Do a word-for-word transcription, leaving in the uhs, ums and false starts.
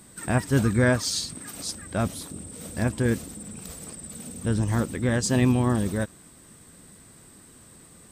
after the grass stops, after it doesn't hurt the grass anymore, the grass